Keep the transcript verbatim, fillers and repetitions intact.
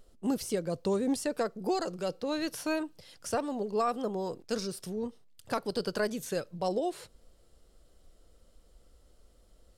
Мы все готовимся, как город готовится к самому главному торжеству, как вот эта традиция балов.